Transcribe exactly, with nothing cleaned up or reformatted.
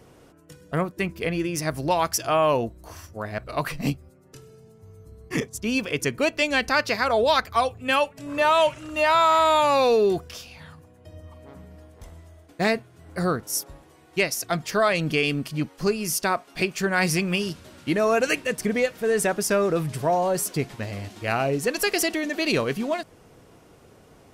I don't think any of these have locks. Oh, crap. Okay. Steve, it's a good thing I taught you how to walk. Oh, no, no, no. That hurts. Yes, I'm trying, game. Can you please stop patronizing me? You know what? I think that's gonna be it for this episode of Draw a Stickman, guys. And it's like I said during the video, if you want to